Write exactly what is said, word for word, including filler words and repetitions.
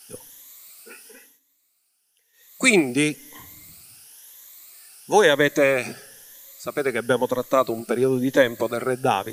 Quindi voi avete, sapete che abbiamo trattato un periodo di tempo del re David,